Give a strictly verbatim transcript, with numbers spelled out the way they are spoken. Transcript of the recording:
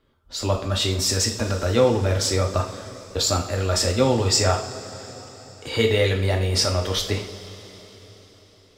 slot machines ja sitten tätä jouluversiota, jossa on erilaisia jouluisia hedelmiä niin sanotusti.